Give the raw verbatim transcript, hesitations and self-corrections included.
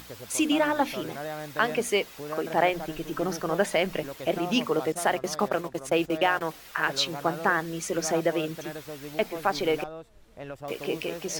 Si dirà alla fine, anche se, coi parenti che ti conoscono da sempre, è ridicolo pensare che scoprano che sei vegano a cinquanta anni se lo sei da venti. È più facile che, che, che, che